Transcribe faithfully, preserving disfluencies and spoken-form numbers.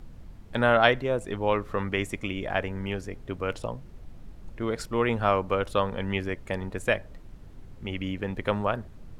And our ideas evolved from basically adding music to birdsong to exploring how birdsong and music can intersect, maybe even become one.